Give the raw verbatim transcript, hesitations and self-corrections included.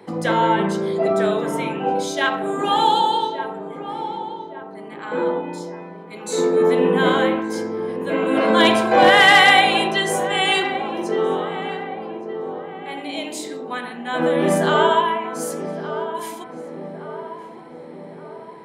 Dodge the dozing chaperone, then out into the night, the moonlight waned as they walked on, and into one another's eyes.